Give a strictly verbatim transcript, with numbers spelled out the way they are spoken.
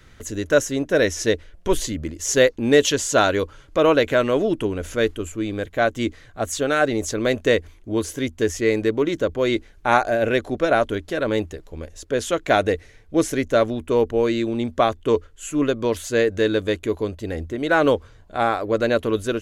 dei tassi di interesse possibili se necessario. Parole che hanno avuto un effetto sui mercati azionari. Inizialmente Wall Street si è indebolita, poi ha recuperato e chiaramente, come spesso accade, Wall Street ha avuto poi un impatto sulle borse del vecchio continente. Milano ha guadagnato lo zero